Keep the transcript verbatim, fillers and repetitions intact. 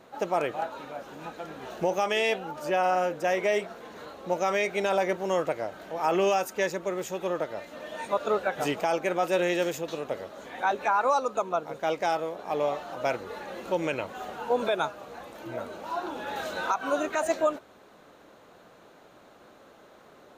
পারে মোকামে জায়গায় মোকামে কিনা লাগে পনেরো টাকা, আলু আজকে এসে পড়বে সতেরো টাকা। সতেরো টাকা জি, কালকের বাজার হয়ে যাবে সতেরো টাকা। কালকে আরো আলুর দাম বাড়বে? কালকে আরো আলু বাড়বে, কমবে না। কমবে না না। আপনাদের কাছে কোন